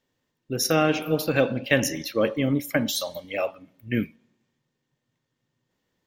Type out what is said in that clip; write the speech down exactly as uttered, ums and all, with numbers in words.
Lesage also helped Mackenzie to write the only French song on the album, "Nous".